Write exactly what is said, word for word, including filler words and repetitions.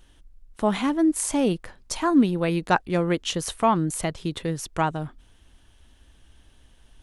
"For heaven's sake, tell me where you got your riches from," said he to his brother.